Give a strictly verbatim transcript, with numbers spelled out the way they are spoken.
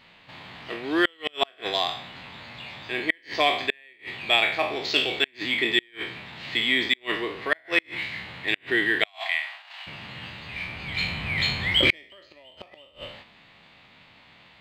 I really, really like it a lot. And I'm here to talk today about a couple of simple things that you can do to use the orange whip correctly and improve your golf game. Okay, first of all, a couple of